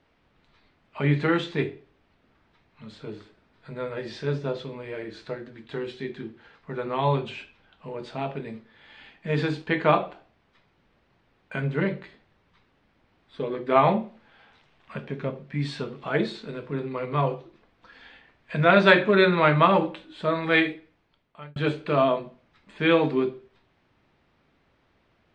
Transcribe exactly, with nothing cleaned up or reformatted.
"Are you thirsty?" And, says, and then he says that suddenly I started to be thirsty to for the knowledge of what's happening. And he says, "Pick up and drink." So I look down, I pick up a piece of ice and I put it in my mouth. And as I put it in my mouth, suddenly I'm just um, filled with